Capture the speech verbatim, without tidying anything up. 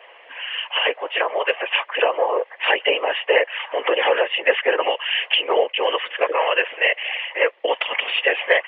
はい、こちらもですね、桜も咲いていまして、本当に春らしいんですけれども、昨日、今日のふつかかんはですね、えー、おととしですね、